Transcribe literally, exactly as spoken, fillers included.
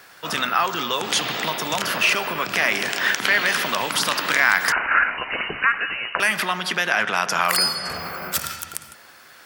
In een oude loods op het platteland van Tsjechoslowakije, ver weg van de hoofdstad Praag. Klein vlammetje bij de uitlaten houden.